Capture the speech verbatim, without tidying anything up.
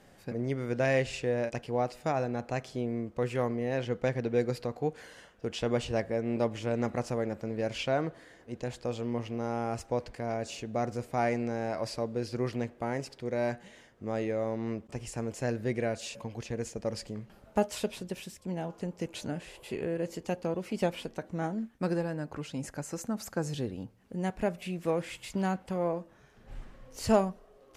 Niby wydaje się takie łatwe, ale na takim poziomie, żeby pojechać do Białegostoku, to trzeba się tak dobrze napracować nad tym wierszem i też to, że można spotkać bardzo fajne osoby z różnych państw, które mają taki sam cel wygrać w konkursie recytatorskim. Patrzę przede wszystkim na autentyczność recytatorów i zawsze tak mam. Magdalena Kruszyńska-Sosnowska z jury. Na prawdziwość, na to, co